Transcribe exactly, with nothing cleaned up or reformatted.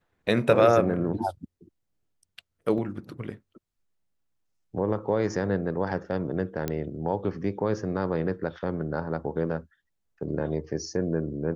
انت كويس بقى ان الواحد، بالنسبة، اقول بتقول ايه؟ بقول لك كويس يعني ان الواحد فاهم ان انت يعني المواقف دي كويس انها بينت لك، فاهم، من اهلك وكده في ال- يعني في السن اللي